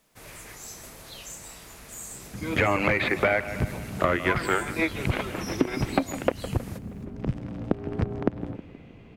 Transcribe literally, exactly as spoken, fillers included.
John Macy back. Uh, yes, sir.